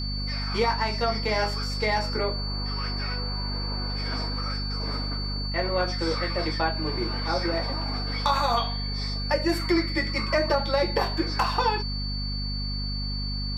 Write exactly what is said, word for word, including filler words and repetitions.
Yeah, I come Chaos, Scarecrow. L one to enter the Batmobile. How do I? Ah! I just clicked it. It entered like that. Ah!